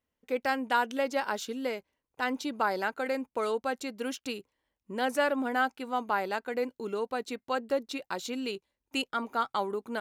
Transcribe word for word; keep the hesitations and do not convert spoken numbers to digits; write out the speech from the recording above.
क्रिकेटान दादले जे आशिल्ले तांची बायलां कडेन पळोवपाची दृश्टी, नजर म्हणा किंवा बायलां कडेन उलोवपाची पद्दत जी आशिल्ली ती आमकां आवडूंक ना.